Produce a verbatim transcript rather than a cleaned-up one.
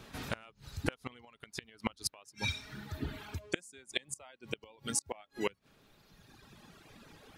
Uh, definitely want to continue as much as possible. This is Inside the Development Squat with